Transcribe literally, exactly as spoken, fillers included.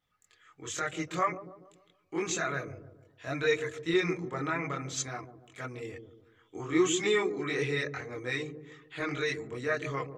Usaki thom unsarem Henry kaktin ubanang ban sngam kani urius niu uri he angamei Henry ubayaj hom